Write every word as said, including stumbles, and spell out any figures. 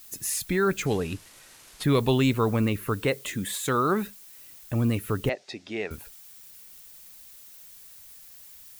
spiritually to a believer when they forget to serve and when they forget to give.